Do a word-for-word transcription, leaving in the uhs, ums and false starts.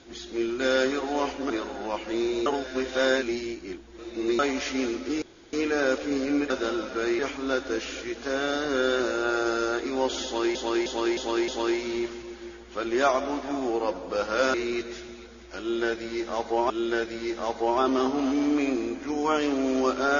بسم الله الرحمن الرحيم الطفال قيش إلى فيهم هذا البيت رحلة الشتاء والصيف فليعبدوا رب هذا البيت الذي أطعمهم من جوع وآمنهم